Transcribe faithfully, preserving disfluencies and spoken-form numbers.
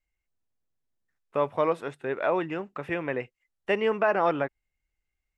طب خلاص قشطة، يبقى اول يوم كافيه وملاهي. تاني يوم بقى انا اقول لك.